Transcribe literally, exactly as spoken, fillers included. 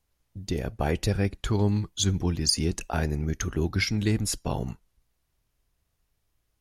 Der Beiterekturm symbolisiert einen mythologischen Lebensbaum.